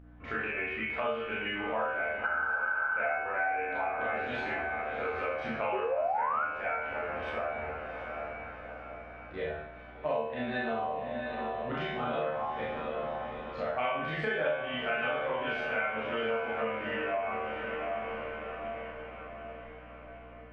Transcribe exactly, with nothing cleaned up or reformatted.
Image because of the new archive that we're adding on our existing one. So it's a two-color one second untap for the structure. Yeah. Oh, and then uh, would you another hot thing? Sorry. Uh, would you say that the another focus that was really helpful from the uh,